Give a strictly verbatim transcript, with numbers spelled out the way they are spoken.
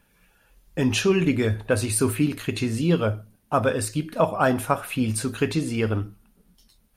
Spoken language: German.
Entschuldige, dass ich so viel kritisiere, aber es gibt auch einfach viel zu kritisieren.